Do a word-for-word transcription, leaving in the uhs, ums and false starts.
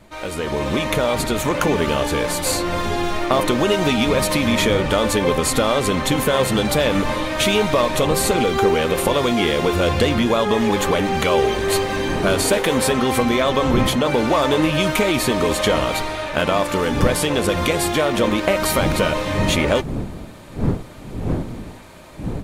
as they were recast as recording artists. After winning the U S T V show Dancing with the Stars in two thousand ten, she embarked on a solo career the following year with her debut album, which went gold. Her second single from the album reached number one in the U K singles chart, and after impressing as a guest judge on the X Factor, she helped